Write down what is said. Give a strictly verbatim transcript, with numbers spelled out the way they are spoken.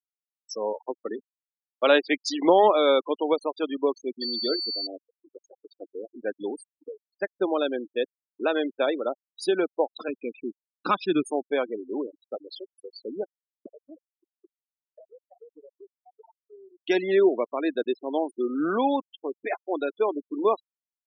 So hopefully. Voilà, effectivement, euh, quand on voit sortir du box avec les Miguel, c'est un adversaire, il a de l'os, il a exactement la même tête, la même taille, voilà. C'est le portrait caché, craché de son père Galileo, et un petit peu bien sûr, ça veut dire. Galileo, on va parler de la descendance de l'autre père fondateur de Full Morse,